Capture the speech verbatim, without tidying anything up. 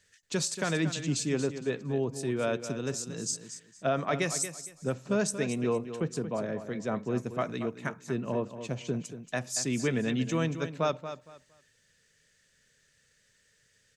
Just to kind of introduce you a little bit more to uh, to the listeners, um, I guess the first thing in your Twitter bio, for example, is the fact that you're captain of Cheshunt F C Women, and you joined the club